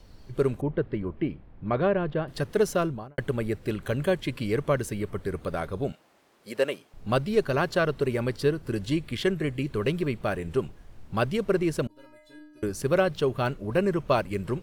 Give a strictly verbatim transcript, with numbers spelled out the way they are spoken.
பெரும் கூட்டத்தையொட்டி மகாராஜா சத்ரசால் மாநாட்டு மையத்தில் கண்காட்சிக்கு ஏற்பாடு செய்யப்பட்டிருப்பதாகவும், இதனை மத்திய கலாச்சாரத்துறை அமைச்சர் திரு ஜி கிஷன் ரெட்டி தொடங்கி வைப்பார் என்றும், மத்திய பிரதேச முதலமைச்சர் திரு சிவராஜ் சௌகான் உடனிருப்பார் என்றும்